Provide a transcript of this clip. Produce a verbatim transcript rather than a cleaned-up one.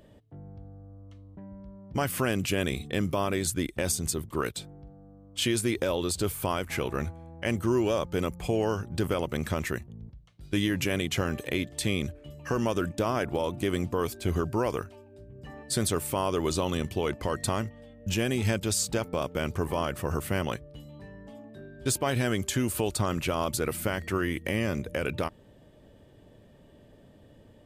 My friend Jenny embodies the essence of grit. She is the eldest of five children and grew up in a poor, developing country. The year Jenny turned eighteen, her mother died while giving birth to her brother. Since her father was only employed part-time, Jenny had to step up and provide for her family. Despite having two full-time jobs at a factory and at a doctor,